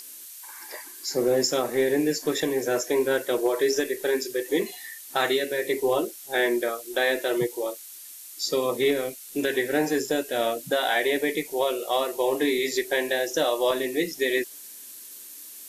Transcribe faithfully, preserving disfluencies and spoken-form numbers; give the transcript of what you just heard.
So guys, uh, here in this question is asking that uh, what is the difference between adiabatic wall and uh, diathermic wall. So here the difference is that uh, the adiabatic wall or boundary is defined as the wall in which there is